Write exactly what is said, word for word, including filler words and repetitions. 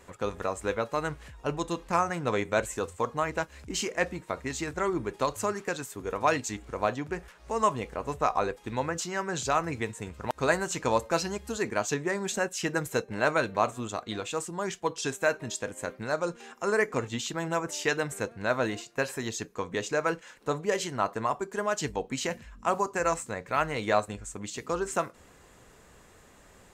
na przykład wraz z Lewiatanem, albo totalnej nowej wersji od Fortnite'a, jeśli Epic faktycznie zrobiłby to, co likerzy sugerowali, czyli wprowadziłby ponownie Kratos'a, ale w tym momencie nie mamy żadnych więcej informacji. Kolejna ciekawostka, że niektórzy gracze wbijają już nawet siedemset level, bardzo duża ilość osób ma już po trzysta czterysta level, ale rekordziści mają nawet siedemset level. Jeśli też chcecie szybko wbijać level, to wbijajcie na te mapy, które macie w opisie, albo teraz na ekranie, ja z nich osobiście korzystam.